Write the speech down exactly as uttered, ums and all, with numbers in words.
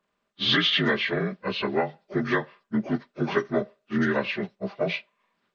estimations, à savoir combien nous coûte concrètement l'immigration en France,